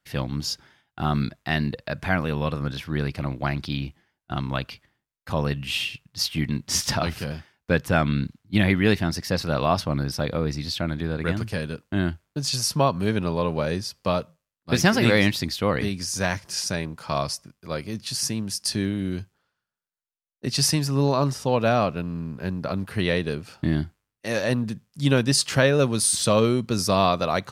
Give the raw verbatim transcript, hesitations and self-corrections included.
films. Um, and apparently a lot of them are just really kind of wanky, um, like college student stuff. Okay. But, um, you know, he really found success with that last one. It's like, oh, is he just trying to do that again? Replicate it. Yeah. It's just a smart move in a lot of ways, but... Like, but it sounds like a very interesting story. The exact same cast. Like, it just seems too... It just seems a little unthought out and, and uncreative. Yeah. And, you know, this trailer was so bizarre that I